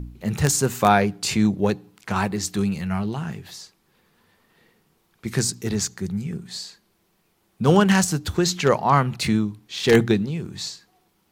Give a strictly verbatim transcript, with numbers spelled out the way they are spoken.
and testify to what God is doing in our lives. Because it is good news. No one has to twist your arm to share good news.